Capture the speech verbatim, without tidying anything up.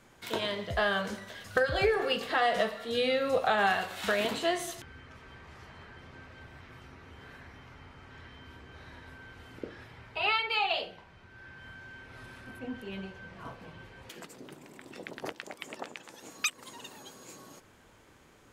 And um, earlier we cut a few uh, branches. Andy! I think Andy can help me.